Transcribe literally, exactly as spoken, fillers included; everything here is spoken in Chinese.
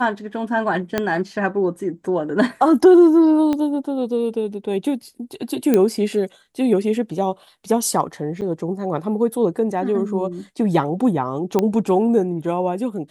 啊，这个中餐馆真难吃，还不如我自己做的呢。啊，对对对对对对对对对对对对对，就就就就尤其是就尤其是比较比较小城市的中餐馆，他们会做的更加就是说嗯，就洋不洋、中不中的，你知道吧？就很